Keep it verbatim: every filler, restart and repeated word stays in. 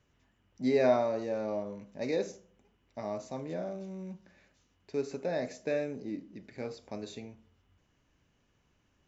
Yeah, yeah. I guess uh, Samyang, to a certain extent, it, it becomes punishing.